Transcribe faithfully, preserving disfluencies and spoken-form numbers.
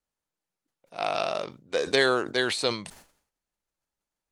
Uh, th there there's some